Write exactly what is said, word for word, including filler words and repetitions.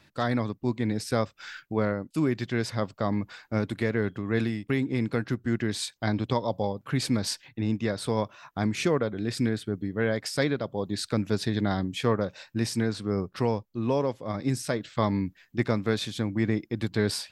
kind of the book in itself, where two editors have come uh, together to really bring in contributors and to talk about Christmas in India. So I'm sure that the listeners will be very excited about this conversation. I'm sure that listeners will draw a lot of uh, insight from the conversation with the editors.